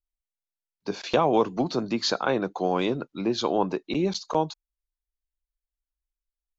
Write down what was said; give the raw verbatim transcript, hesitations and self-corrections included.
De fjouwer bûtendykse einekooien lizze oan de eastkant fan de dei.